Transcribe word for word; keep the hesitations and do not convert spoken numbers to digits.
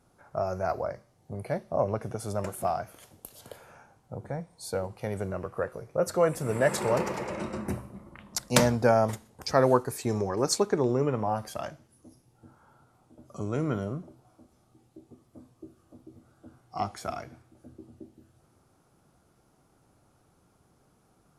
uh, that way. Okay. Oh, and look at this is number five. Okay, so can't even number correctly. Let's go into the next one and um, try to work a few more. Let's look at aluminum oxide. Aluminum oxide.